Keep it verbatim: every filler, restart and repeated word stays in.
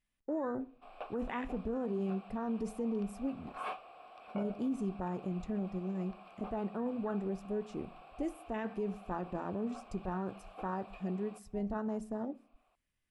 or with affability and condescending sweetness, made easy by internal delight at thine own wondrous virtue. Didst thou give five dollars to balance five hundred spent on thyself?